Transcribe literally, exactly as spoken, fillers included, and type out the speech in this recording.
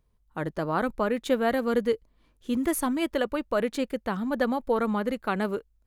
அடுத்த வாரம் பரீட்சை வேற வருது, இந்த சமயத்துல போய் பரீட்சைக்கு தாமதமா போற மாதிரி கனவு.